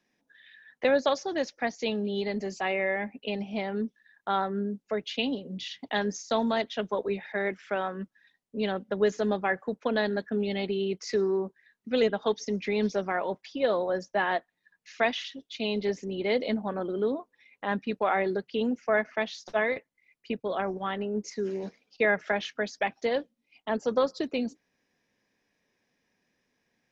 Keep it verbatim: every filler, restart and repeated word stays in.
There was also this pressing need and desire in him um, for change. And so much of what we heard from, you know, the wisdom of our kupuna in the community to really the hopes and dreams of our Opio was that fresh change is needed in Honolulu, and people are looking for a fresh start. People are wanting to hear a fresh perspective. And so those two things